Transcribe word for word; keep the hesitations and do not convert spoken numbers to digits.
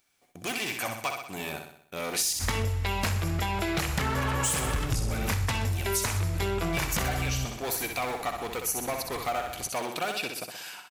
Были ли компактные э, россияне? Немцы. Немцы, конечно, после того, как вот этот слободской характер стал утрачиваться,